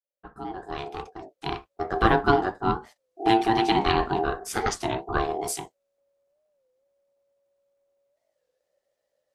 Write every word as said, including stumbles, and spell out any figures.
音楽がやりたいとか言って、なんかバロック音楽を勉強できる大学を今探してる子がいるんですよ。